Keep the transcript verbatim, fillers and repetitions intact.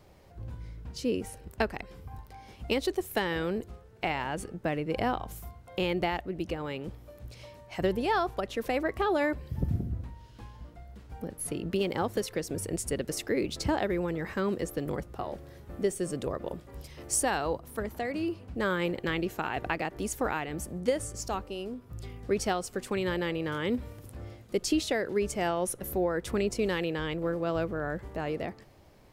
Jeez. Okay. Answer the phone as Buddy the Elf. And that would be going, Heather the Elf, what's your favorite color? Let's see. Be an elf this Christmas instead of a Scrooge. Tell everyone your home is the North Pole. This is adorable. So for thirty-nine ninety-five, I got these four items. This stocking retails for twenty-nine ninety-nine. The t-shirt retails for twenty-two ninety-nine. We're well over our value there.